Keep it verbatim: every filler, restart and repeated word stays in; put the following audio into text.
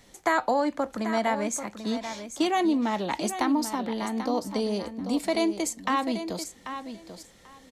Está hoy por primera vez aquí, quiero animarla. Estamos hablando de diferentes hábitos